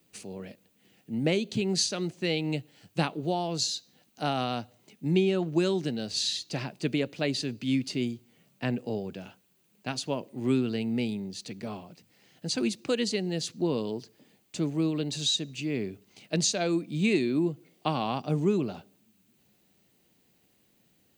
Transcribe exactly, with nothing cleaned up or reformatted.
for it. Making something that was uh, mere wilderness to, have, to be a place of beauty and order. That's what ruling means to God. And so he's put us in this world to rule and to subdue. And so you are a ruler.